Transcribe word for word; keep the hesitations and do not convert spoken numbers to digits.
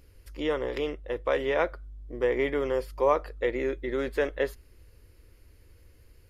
Zizkion egin epaileak begirunezkoak iruditzen ez zitzaion.